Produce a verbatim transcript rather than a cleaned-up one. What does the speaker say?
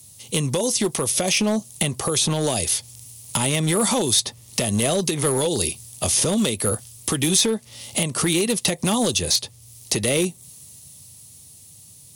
in both your professional and personal life. I am your host, Danielle DeVeroli, a filmmaker, producer, and creative technologist. Today,